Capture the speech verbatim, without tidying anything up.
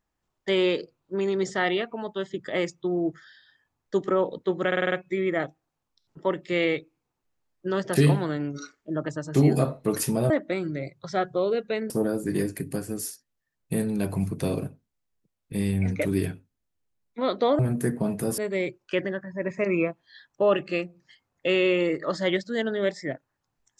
te minimizaría como tu, efic- es tu, tu, pro- tu proactividad, porque no estás Sí, cómodo en, en lo que estás tú haciendo. aproximadamente Depende, o sea, todo depende. horas dirías que pasas en la computadora Es en tu que, día. bueno, todo Realmente, ¿cuántas? depende de qué tenga que hacer ese día, porque, eh, o sea, yo estudié en la universidad.